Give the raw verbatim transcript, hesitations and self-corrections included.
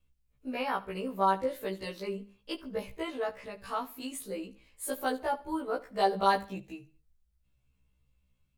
ਮੈਂ ਆਪਣੇ water filter ਲਈ ਇੱਕ ਬਿਹਤਰ ਰੱਖ ਰਖਾਅ ਫੀਸ ਲਈ ਸਫ਼ਲਤਾਪੂਰਵਕ ਗੱਲਬਾਤ ਕੀਤੀ